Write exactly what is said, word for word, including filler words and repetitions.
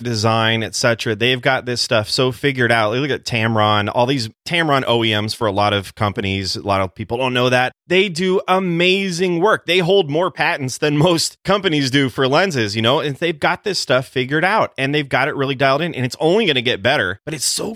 design, et cetera. They've got this stuff so figured out. Look at Tamron, all these Tamron O E Ms for a lot of companies. A lot of people don't know that. They do amazing work. They hold more patents than most companies do for lenses, you know, and they've got this stuff figured out and they've got it really dialed in, and it's only going to get better, but it's so